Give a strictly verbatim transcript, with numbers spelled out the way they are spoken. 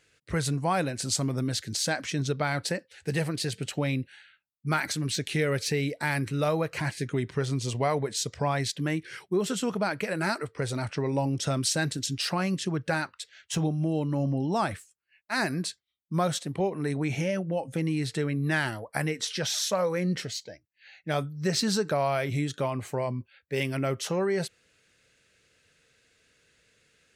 prison violence and some of the misconceptions about it, the differences between maximum security and lower category prisons as well, which surprised me. We also talk about getting out of prison after a long-term sentence and trying to adapt to a more normal life. And most importantly, we hear what Vinny is doing now, and it's just so interesting. You know, this is a guy who's gone from being a notorious